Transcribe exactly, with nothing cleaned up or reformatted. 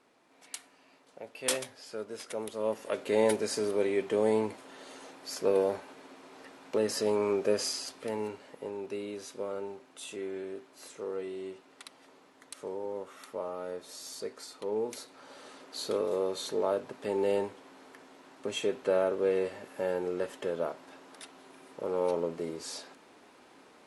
Okay, so this comes off again. This is what you're doing. So placing this pin in these one, two, three, four, five, six holes. So slide the pin in, push it that way and lift it up on all of these.